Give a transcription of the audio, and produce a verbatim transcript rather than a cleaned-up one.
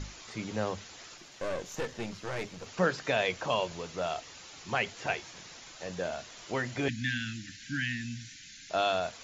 to, you know, uh, set things right. And the first guy I called was uh, Mike Tyson. And uh, we're good now, we're friends. Uh,